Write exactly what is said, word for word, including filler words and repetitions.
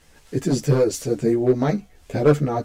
እቲ ዝተስተተይዎ ማይ ተረፍ